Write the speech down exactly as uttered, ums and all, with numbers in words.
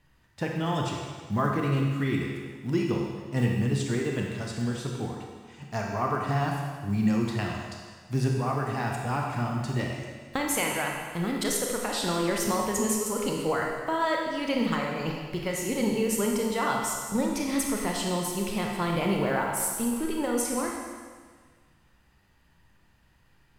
Technology, marketing and creative, legal, and administrative and customer support. At Robert Half, we know talent. Visit robert half dot com today. I'm Sandra, and I'm just the professional your small business was looking for. But you didn't hire me because you didn't use LinkedIn Jobs. LinkedIn has professionals you can't find anywhere else, including those who aren't